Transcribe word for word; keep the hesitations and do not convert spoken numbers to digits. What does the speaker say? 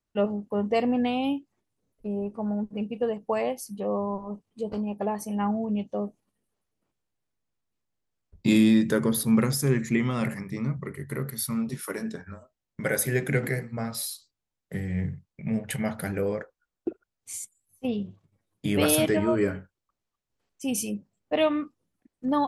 Lo, cuando terminé, eh, como un tiempito después, yo, yo tenía clase en la uni y todo. ¿Y te acostumbraste al clima de Argentina? Porque creo que son diferentes, ¿no? Brasil creo que es más, eh, mucho más calor Sí, y bastante pero lluvia. sí, sí, pero mm, no,